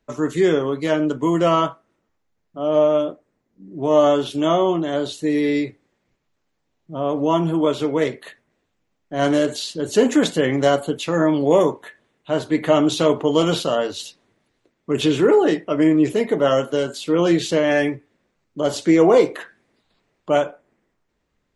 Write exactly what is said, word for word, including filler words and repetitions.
review. Again, the Buddha uh, was known as the uh, one who was awake. And it's it's interesting that the term woke has become so politicized, which is really, I mean, you think about it, that's really saying, let's be awake. But